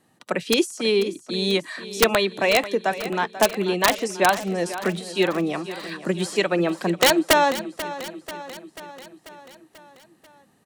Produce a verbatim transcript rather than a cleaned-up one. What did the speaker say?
профессии, и все мои проекты так, так или иначе связаны с продюсированием, продюсированием контента,